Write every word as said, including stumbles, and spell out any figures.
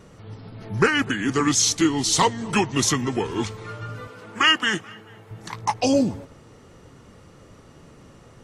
Maybe there is still some goodness in the world. Maybe... Oh!